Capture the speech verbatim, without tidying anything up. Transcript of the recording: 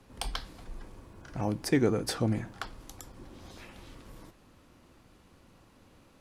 然后这个的侧面。